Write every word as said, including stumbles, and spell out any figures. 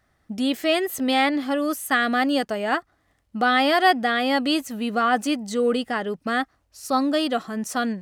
डिफेन्सम्यानहरू सामान्यतया बायाँ र दायाँबिच विभाजित जोडीका रूपमा सँगै रहन्छन्।